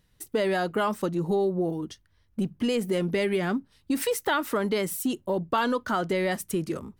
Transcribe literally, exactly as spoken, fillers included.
burial ground for the whole world. The place dem bury am, you fit stand from there see Urbano Caldeira Stadium.